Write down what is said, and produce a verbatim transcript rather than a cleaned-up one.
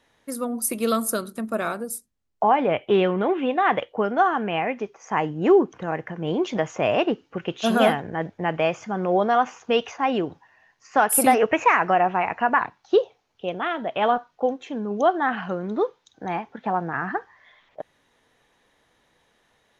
Eles vão seguir lançando temporadas. Olha, eu não vi nada. Quando a Meredith saiu, teoricamente, da série, porque tinha Aham, na, na décima nona, ela meio que saiu. Só que daí sim. eu pensei, ah, agora vai acabar aqui? Que nada. Ela continua narrando, né? Porque ela narra.